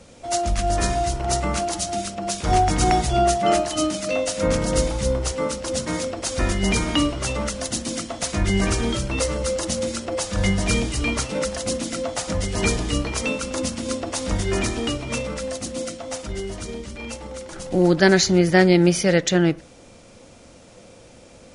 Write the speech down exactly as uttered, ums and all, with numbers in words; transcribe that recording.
U današnjem izdanju emisije Rečeno i